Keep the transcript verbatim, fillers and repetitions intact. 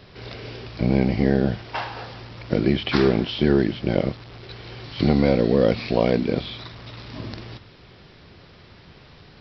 And then here are these two are in series now. So no matter where I slide this,